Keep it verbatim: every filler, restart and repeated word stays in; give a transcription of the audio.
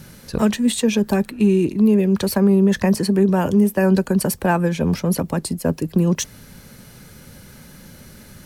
Co? Oczywiście, że tak i nie wiem, czasami mieszkańcy sobie chyba nie zdają do końca sprawy, że muszą zapłacić za tych nieuczciwych